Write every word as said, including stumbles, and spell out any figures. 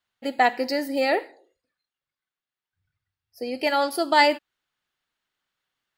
the packages here. So you can also buy